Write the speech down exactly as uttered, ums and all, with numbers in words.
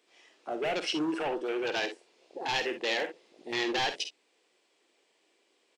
I've got a few folders that I've added there, and that